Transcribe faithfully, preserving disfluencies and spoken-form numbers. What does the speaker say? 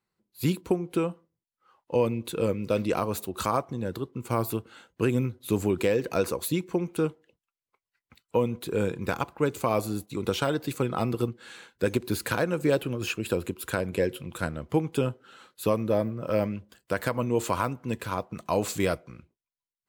Siegpunkte. Und ähm, dann die Aristokraten in der dritten Phase bringen sowohl Geld als auch Siegpunkte. Und äh, in der Upgrade-Phase, die unterscheidet sich von den anderen, da gibt es keine Wertung, also sprich, da gibt es kein Geld und keine Punkte, sondern ähm, da kann man nur vorhandene Karten aufwerten.